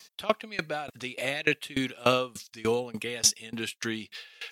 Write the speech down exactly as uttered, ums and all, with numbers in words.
Talk to me about the attitude of the oil and gas industry